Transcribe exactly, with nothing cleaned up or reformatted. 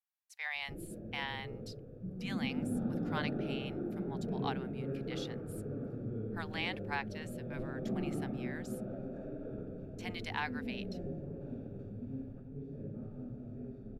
experience and dealings with chronic pain from multiple autoimmune conditions. Her land practice of over twenty some years tended to aggravate